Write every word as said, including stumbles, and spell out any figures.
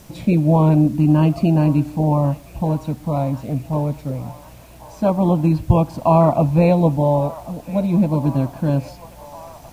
He won the nineteen ninety-four Pulitzer Prize in Poetry. Several of these books are available. What do you have over there, Chris?